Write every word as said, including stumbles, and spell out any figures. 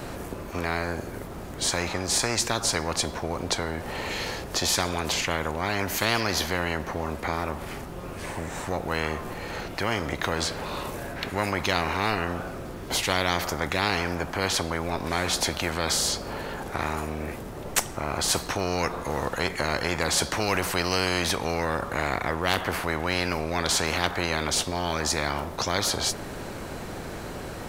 You know, so you can see, start to see what's important to to someone straight away. And family's a very important part of, of what we're doing, because when we go home straight after the game, the person we want most to give us um, uh, support, or uh, either support if we lose, or uh, a rap if we win, or want to see happy and a smile, is our closest.